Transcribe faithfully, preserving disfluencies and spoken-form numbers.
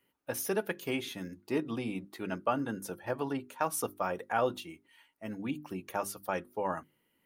Acidification did lead to an abundance of heavily calcified algae and weakly calcified foram.